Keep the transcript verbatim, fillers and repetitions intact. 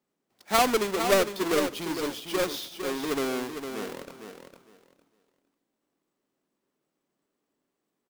How many would love to know Jesus just a little more?